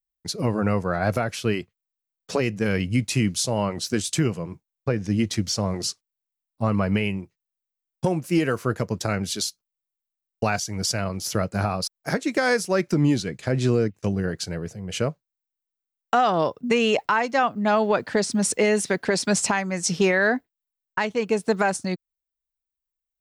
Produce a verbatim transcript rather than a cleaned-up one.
over and over. I've actually played the YouTube songs. There's two of them. Played the YouTube songs on my main home theater for a couple of times, just blasting the sounds throughout the house. How'd you guys like the music? How'd you like the lyrics and everything, Michelle? Oh, the I don't know what Christmas is, but Christmas time is here, I think is the best new